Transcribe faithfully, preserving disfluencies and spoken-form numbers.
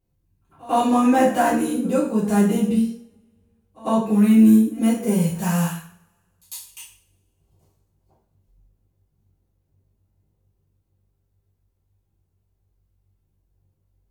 Ọmọ mẹ́ta ni Jókòtadé bí, ọkùnrin ni mẹ́tẹ̀ẹ̀ta.